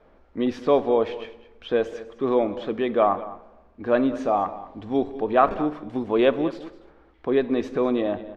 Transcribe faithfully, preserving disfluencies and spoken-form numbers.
miejscowość, przez którą przebiega granica dwóch powiatów, dwóch województw. Po jednej stronie